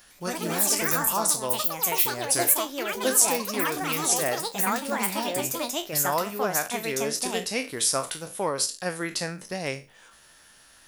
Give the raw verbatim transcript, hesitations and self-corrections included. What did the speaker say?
What you asked is impossible, she answered. She answered. Let's stay here with me instead, and all you have to do is to take yourself to the forest every tenth day. And all you will have to do is to betake yourself to the forest every tenth day.